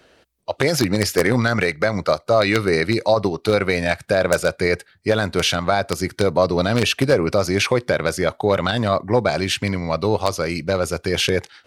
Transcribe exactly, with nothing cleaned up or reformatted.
A pénzügyminisztérium nemrég bemutatta a jövő évi adótörvények tervezetét. Jelentősen változik több adó nem, és kiderült az is, hogy tervezi a kormány a globális minimumadó hazai bevezetését.